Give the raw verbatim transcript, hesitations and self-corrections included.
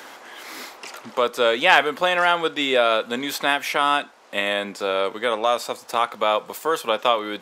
But uh, yeah, I've been playing around with the uh, the new Snapshot, and uh, we got a lot of stuff to talk about. But first, what I thought we would